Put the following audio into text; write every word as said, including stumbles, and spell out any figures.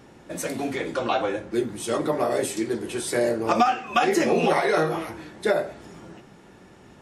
人身攻擊嚟甘乃威咧？你唔想甘乃威選，你咪出聲咯。係咪？唔係即係我係啦，即係。